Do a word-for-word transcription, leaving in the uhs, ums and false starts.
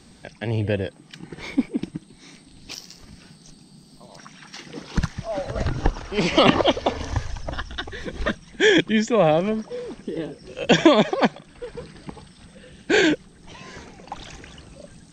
And he bit it. Do you still have him? Yeah.